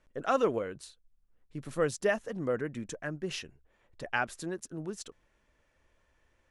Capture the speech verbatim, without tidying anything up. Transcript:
In other words, he prefers death and murder due to ambition, to abstinence and wisdom.